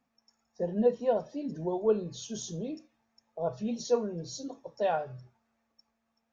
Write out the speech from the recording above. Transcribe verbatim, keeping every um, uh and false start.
Terna tiɣti-l d wawal n tsusmi ɣef yilsawen-nsen qeṭṭiɛen.